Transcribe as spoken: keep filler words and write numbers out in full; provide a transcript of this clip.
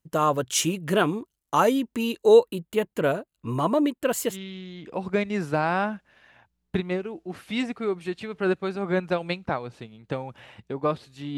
तावत् शीघ्रम् ऐ P O इत्यत्र मम मित्रस्य de organizar primeiro o físico e o objetivo para depois organizar o mental, assim. Então, eu gosto de